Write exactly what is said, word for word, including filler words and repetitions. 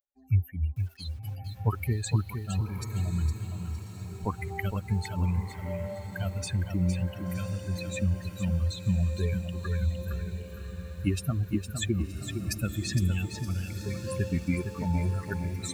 infinito. ¿Por qué es importante este momento? Porque cada pensamiento, cada sentimiento y cada decisión que tomas moldea tu realidad. Y esta meditación está diseñada para que dejes de vivir como una repetición.